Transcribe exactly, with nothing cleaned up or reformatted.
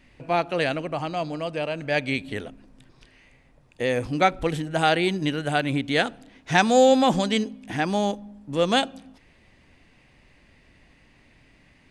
පාකල යනකොට අහනවා මොනවද අරන්නේ බෑග් එකේ කියලා. ඒ හුඟක් පොලිස් නිලධාරීන් නිලධාරීන් හිටියා. හැමෝම හොඳින් හැමෝවම